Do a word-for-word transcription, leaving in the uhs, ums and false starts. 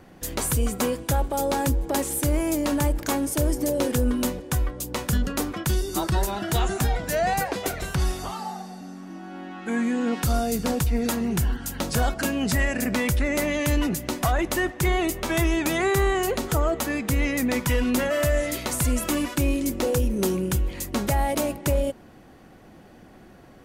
Сизди капалантпасын айткан сөздөрүм. Капалантпасын де. Үйү кайда экен, жакын жер бекен, айтып кетпейби, аты ким экен ей? Сизди билбеймин, дарек